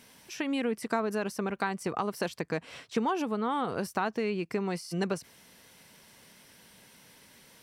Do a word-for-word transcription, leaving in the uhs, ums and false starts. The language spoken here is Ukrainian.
Що мірою цікавить зараз американців, але все ж таки, чи може воно стати якимось небезпечним?